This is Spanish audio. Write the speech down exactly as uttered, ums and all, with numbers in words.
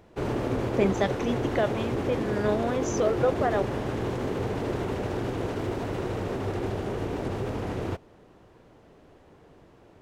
Pensar críticamente no es solo para un...